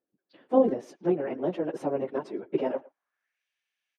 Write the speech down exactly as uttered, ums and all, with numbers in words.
Following this, Rainer and Lantern Saranignatu began a